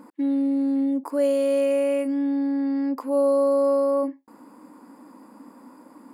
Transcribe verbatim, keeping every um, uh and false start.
음, 괭, 고.